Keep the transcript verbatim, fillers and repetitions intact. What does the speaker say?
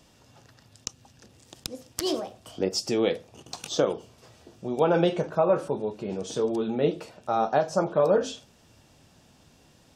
Let's do it. Let's do it. So, we want to make a colorful volcano. So we'll make, uh, add some colors.